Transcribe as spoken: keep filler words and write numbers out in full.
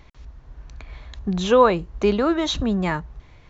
джой ты любишь меня